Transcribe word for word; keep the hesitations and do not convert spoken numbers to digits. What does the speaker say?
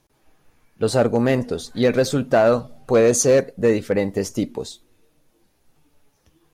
Los argumentos y el resultado puede ser de diferentes tipos.